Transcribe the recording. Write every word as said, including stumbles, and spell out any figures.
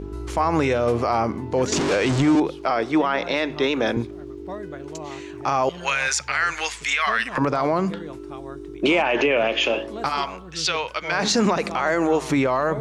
fondly of um, both uh, you, uh, U I and Damon uh, was Iron Wolf V R. You remember that one? Yeah, I do actually. Um, so imagine like Iron Wolf V R,